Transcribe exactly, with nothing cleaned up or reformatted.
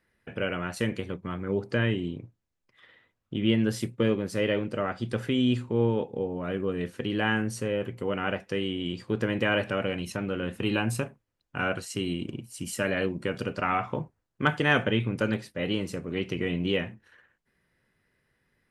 programación, que es lo que más me gusta, y, y viendo si puedo conseguir algún trabajito fijo o algo de freelancer, que bueno, ahora estoy, justamente ahora estaba organizando lo de freelancer, a ver si, si sale algún que otro trabajo. Más que nada para ir juntando experiencia, porque viste que hoy en día